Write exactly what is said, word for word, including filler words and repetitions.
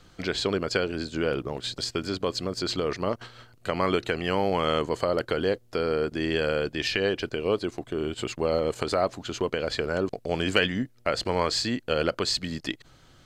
une gestion des matières résiduelles. Donc, si tu as dix bâtiments de six logements, comment le camion euh, va faire la collecte euh, des euh, déchets, et cetera. Il faut que ce soit faisable, il faut que ce soit opérationnel. On évalue à ce moment-ci euh, la possibilité.